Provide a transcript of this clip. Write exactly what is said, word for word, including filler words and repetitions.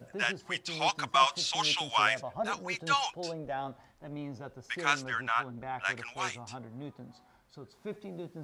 that we talk about social-wise, that we don't. Pulling down, that means that the because they're not black and white. one hundred newtons. So it's fifty newtons